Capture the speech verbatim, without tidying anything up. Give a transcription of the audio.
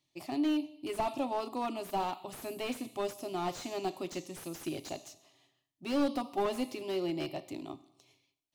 prehrani je zapravo odgovorno za osamdeset posto načina na koji ćete se osjećati. Bilo to pozitivno ili negativno.